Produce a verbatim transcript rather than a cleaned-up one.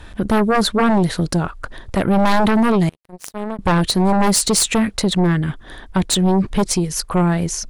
But there was one little duck that remained on the lake and swam about in the most distracted manner, uttering piteous cries.